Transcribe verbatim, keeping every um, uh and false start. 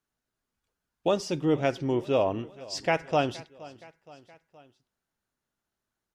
Once the group has moved on, Scat climbs